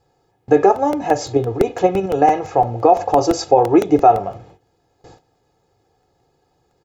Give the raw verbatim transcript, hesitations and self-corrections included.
The government has been reclaiming land from golf courses for redevelopment.